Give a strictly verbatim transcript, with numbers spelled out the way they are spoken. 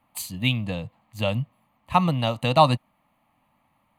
指令的人，他们呢得到的